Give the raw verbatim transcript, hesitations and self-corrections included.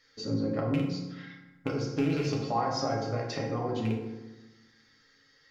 and governments. But there is a supply side to that technology.